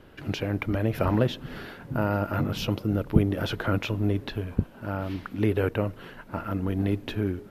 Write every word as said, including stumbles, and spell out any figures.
concern to many families, uh, and it's something that we as a council need to um, lead out on, and we need to